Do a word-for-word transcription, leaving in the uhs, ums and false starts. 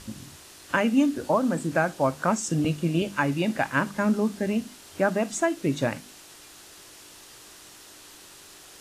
आई V M पे और मज़ेदार पॉडकास्ट सुनने के लिए आई वी एम का ऐप डाउनलोड करें या वेबसाइट पे जाएं।